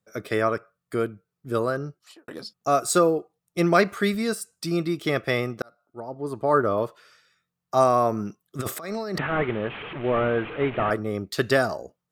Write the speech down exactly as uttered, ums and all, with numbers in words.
a chaotic good villain. Sure, I guess. Uh, so in my previous D and D campaign that Rob was a part of, um, the final antagonist was a guy named Tadel.